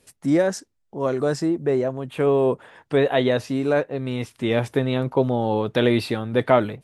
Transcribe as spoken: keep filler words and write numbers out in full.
tías o algo así, veía mucho, pues allá sí la- eh, mis tías tenían como televisión de cable.